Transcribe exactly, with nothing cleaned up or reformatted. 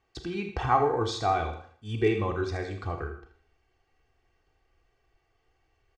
Speed, power, or style, eBay Motors has you covered.